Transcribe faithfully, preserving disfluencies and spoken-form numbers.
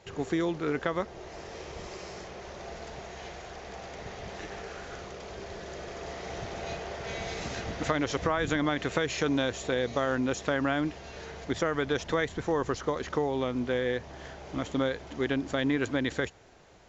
Schofield, recover. We found a surprising amount of fish in this uh, burn this time round. We surveyed this twice before for Scottish coal, and uh, I must admit we didn't find near as many fish.